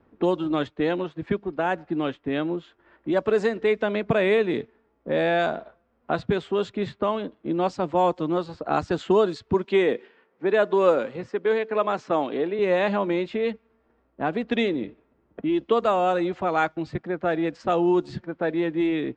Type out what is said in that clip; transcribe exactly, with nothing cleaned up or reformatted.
todos nós temos, dificuldade que nós temos, e apresentei também para ele é, as pessoas que estão em nossa volta, os nossos assessores, porque vereador recebeu reclamação, ele é realmente a vitrine, e toda hora ir falar com Secretaria de Saúde, Secretaria de,